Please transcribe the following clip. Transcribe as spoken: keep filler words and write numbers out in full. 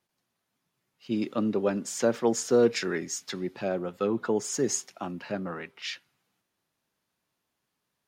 He underwent several surgeries to repair a vocal cyst and hemorrhage.